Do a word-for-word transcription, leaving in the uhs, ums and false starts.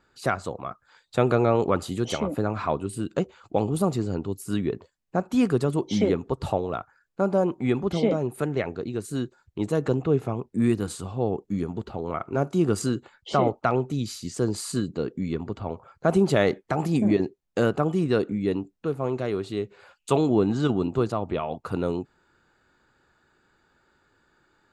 下手嘛。像刚刚婉琪就讲得非常好，就是哎，网络上其实很多资源。那第二个叫做语言不通啦。那当然语言不通，当然分两个，一个是你在跟对方约的时候语言不通嘛，那第二个是到当地洗肾室的语言不通。那听起来当地语言、嗯、呃当地的语言，对方应该有一些中文、日文对照表，可能